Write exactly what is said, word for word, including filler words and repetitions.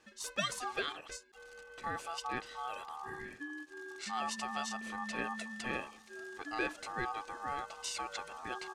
Space Advance. Turf is dead hard under. She used to visit from time to time, but left to rid of the road in search of it.